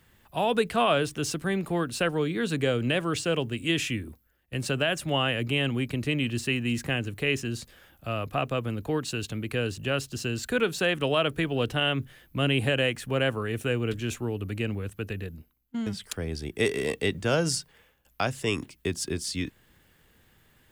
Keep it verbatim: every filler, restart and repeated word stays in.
all because the Supreme Court several years ago never settled the issue. And so that's why, again, we continue to see these kinds of cases uh, pop up in the court system, because justices could have saved a lot of people a time, money, headaches, whatever, if they would have just ruled to begin with, but they didn't. Mm. It's crazy. It, it, it does, I think it's it's